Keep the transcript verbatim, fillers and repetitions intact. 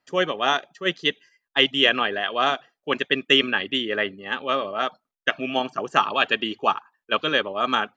ช่วยแบบว่าช่วยคิดไอเดียหน่อยแหละว่าควรจะเป็นธีมไหนดีอะไรอย่างเงี้ยว่าแบบว่าจากมุมมองสาวๆอาจจะดีกว่าเราก็เลยแบบว่ามา